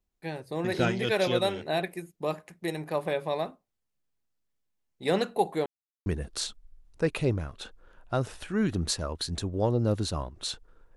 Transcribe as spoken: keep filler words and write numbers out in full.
Ha, sonra İnsan indik yatıyor arabadan, böyle. herkes baktık benim kafaya falan. Yanık kokuyor. Minutes. They came out and threw themselves into one another's arms.